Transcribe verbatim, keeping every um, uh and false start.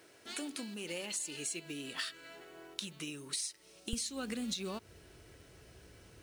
tanto merece receber. Que Deus, em sua grande obra,